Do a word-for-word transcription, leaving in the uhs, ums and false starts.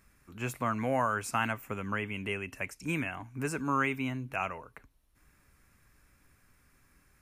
just learn more or sign up for the Moravian Daily Text email, visit moravian dot org.